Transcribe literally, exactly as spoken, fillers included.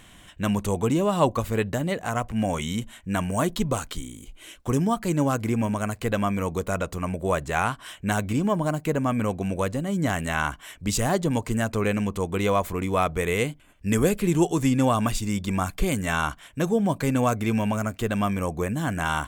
na mũtongoria wa hau kabere Daniel Arap Moi na Mwai Kibaki. Kũrĩ mwaka-inĩ wa ngiri ĩmwe magana kenda ma mĩrongo ĩtandatũ na mũgwanja na ngiri ĩmwe magana kenda ma mĩrongo mũgwanja na inyanya, mbica ya Jomo Kenyatta ũrĩa nĩ mũtongoria wa bũrũri wa mbere nĩ wekĩrirwo ũthiũ-inĩ wa maciringi ma Kenya, naguo mwaka-inĩ wa ngiri ĩmwe magana kenda ma mĩrongo ĩnana